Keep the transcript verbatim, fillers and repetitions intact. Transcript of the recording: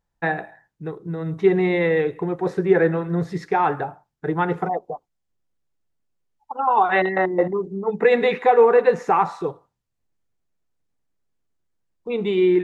Eh, no- non tiene, come posso dire, non, non si scalda, rimane fredda. No, eh, non, non prende il calore del sasso. Quindi